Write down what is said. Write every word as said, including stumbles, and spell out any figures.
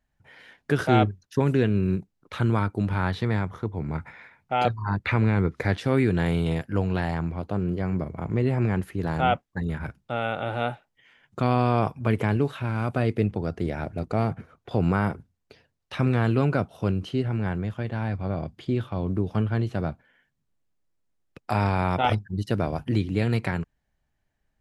ก็คือครับช่วงเดือนธันวากุมภาใช่ไหมครับคือผมอะจะครับทำงานแบบ แคชชวล อยู่ในโรงแรมเพราะตอนนั้นยังแบบว่าไม่ได้ทำงานฟรีแลนซ์ครับอะไรเงี้ยครับอ่าอ่าฮะก็บริการลูกค้าไปเป็นปกติอะครับแล้วก็ผมอะทำงานร่วมกับคนที่ทำงานไม่ค่อยได้เพราะแบบว่าพี่เขาดูค่อนข้างที่จะแบบอ่าพยายามครับที่จะแบบว่าหลีกเลี่ยงในการ